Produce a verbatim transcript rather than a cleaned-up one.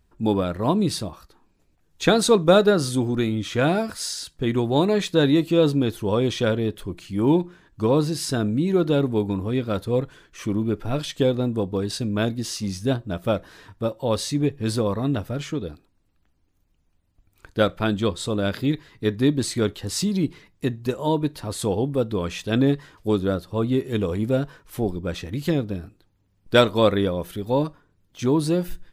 مبرا می ساخت. چند سال بعد از ظهور این شخص، پیروانش در یکی از متروهای شهر توکیو گاز سمی را در واگن‌های قطار شروع به پخش کردند و باعث مرگ سیزده نفر و آسیب هزاران نفر شدند. در پنجاه سال اخیر عده بسیار کثیری ادعا به تصاحب و داشتن قدرت‌های الهی و فوق بشری کردند. در قاره آفریقا جوزف